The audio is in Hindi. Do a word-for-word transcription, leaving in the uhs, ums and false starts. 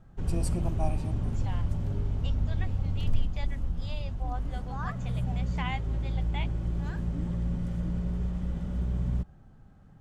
చేసుకుందాం पैराशूट अच्छा एक तो ना हिंदी टीचर ये बहुत लोगों को अच्छे लगते हैं शायद मुझे लगता है